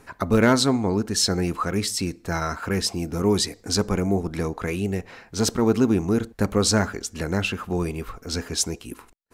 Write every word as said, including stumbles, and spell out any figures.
аби разом молитися на Євхаристії та хресній дорозі за перемогу для України, за справедливий мир та про захист для наших воїнів-захисників.